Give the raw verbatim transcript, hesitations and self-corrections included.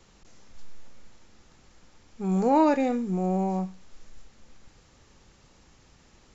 море мо